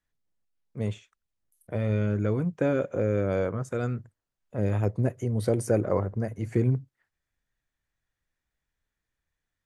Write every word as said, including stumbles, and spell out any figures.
ماشي. آه لو انت آه مثلا آه هتنقي مسلسل او هتنقي فيلم،